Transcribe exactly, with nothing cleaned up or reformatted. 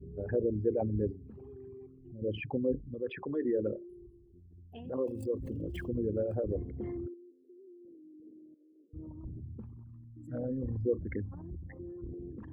هبل زيادة عن اللازم، ما بقتش كوميديا ما بقتش كوميديا لا لا هو بالظبط ما بقتش كوميديا بقى هبل. ايوه بالظبط كده.